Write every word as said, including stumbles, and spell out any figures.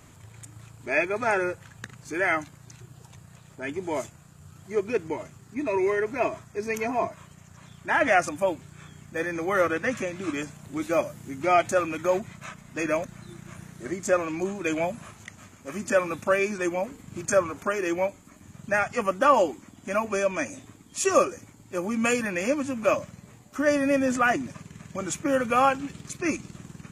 Bag up out of it. Sit down. Thank you, boy. You're a good boy. You know the word of God. It's in your heart. Now I got some folks that in the world that they can't do this with God. If God tell them to go, they don't. If he tell them to move, they won't. If he tell them to praise, they won't. He tell them to pray, they won't. Now, if a dog can obey a man, surely, if we made in the image of God, created in his likeness, when the Spirit of God speaks,